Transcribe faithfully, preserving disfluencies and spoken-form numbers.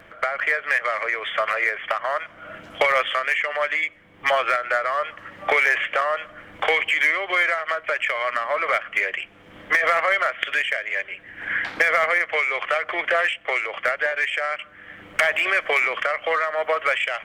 برخی از محورهای استانهای اصفهان، خراسان شمالی، مازندران، گلستان، کوهگیلویه و بویراحمد و چهارمحال و بختیاری. محورهای مسدود شریانی، محورهای پل دختر کوهدشت، پل دختر دره شهر، قدیم پل دختر خرم‌آباد و شهر